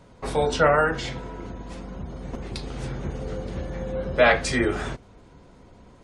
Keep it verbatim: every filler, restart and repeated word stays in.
Full charge. Back to